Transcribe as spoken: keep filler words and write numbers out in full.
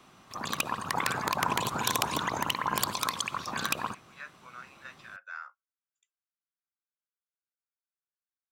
گناهی نکردم.